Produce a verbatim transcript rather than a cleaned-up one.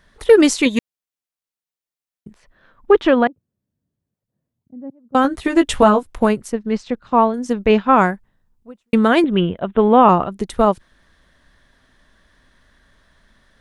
through Mister Yu, which are like, and I have gone through the twelve points of Mister Collins of Bihar, which remind me of the law of the twelve.